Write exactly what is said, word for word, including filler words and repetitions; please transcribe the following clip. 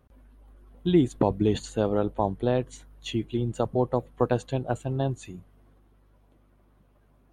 Lees published several pamphlets, chiefly in support of Protestant ascendancy.